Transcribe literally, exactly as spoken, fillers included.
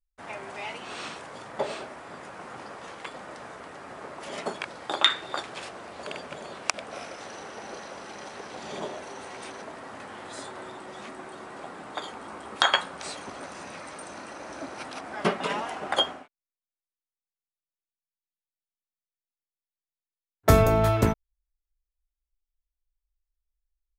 Okay, we ready?